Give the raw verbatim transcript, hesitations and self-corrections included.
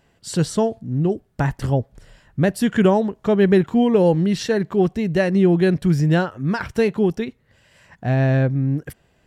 ce sont nos patrons. Mathieu Coulombe, comme Émile Cool, Michel Côté, Danny Hogan Tousignan, Martin Côté, euh,